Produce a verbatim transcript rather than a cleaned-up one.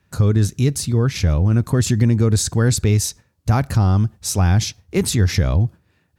Code is It's Your Show. And of course, you're going to go to squarespace.com slash It's Your Show.